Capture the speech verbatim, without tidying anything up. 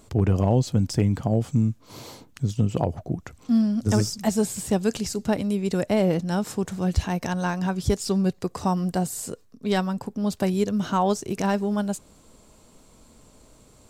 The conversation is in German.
Bude raus, wenn zehn kaufen, ist das auch gut. Mhm. Das ist, also es ist ja wirklich super individuell, ne? Photovoltaikanlagen habe ich jetzt so mitbekommen, dass ja man gucken muss bei jedem Haus, egal wo man das